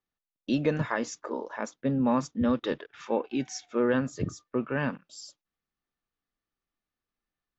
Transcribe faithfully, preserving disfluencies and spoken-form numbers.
Eagan High School has been most noted for its forensics programs.